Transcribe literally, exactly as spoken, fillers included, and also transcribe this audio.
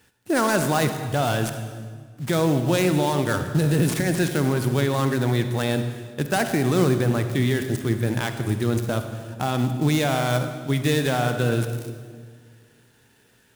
you know, as life does, go way longer. This transition was way longer than we had planned. It's actually literally been like two years since we've been actively doing stuff. Um, we uh, we did uh, the